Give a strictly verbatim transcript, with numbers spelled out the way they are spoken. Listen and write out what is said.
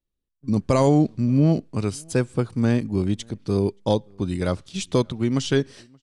Направо му разцепвахме главичката от подигравки, защото го имаше